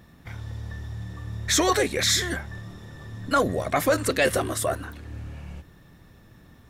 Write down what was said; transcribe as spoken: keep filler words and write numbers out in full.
说的也是，那我的分子该怎么算呢？